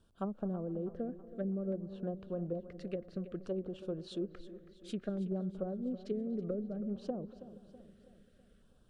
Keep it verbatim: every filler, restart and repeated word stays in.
Half an hour later, when Mother De Smet went back to get some potatoes for the soup, she found Jan proudly steering the boat by himself.